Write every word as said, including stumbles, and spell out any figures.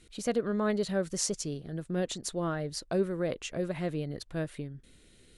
She said it reminded her of the city and of merchants' wives, over-rich, over-heavy in its perfume.